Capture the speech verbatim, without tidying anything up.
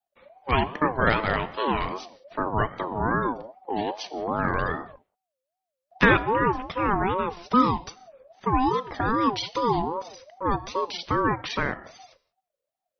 We provide ideas for what the world needs more of. At North Carolina State, three college deans will teach the workshops.